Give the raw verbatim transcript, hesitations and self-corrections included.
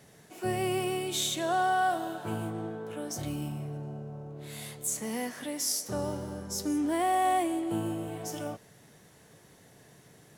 Ви, що він прозрів, це Христос в мені зробив.